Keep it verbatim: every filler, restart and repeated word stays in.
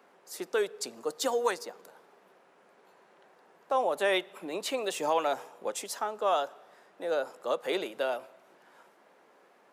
是对整个教会讲的。当我在年轻的时候呢，我去参加那个葛培理的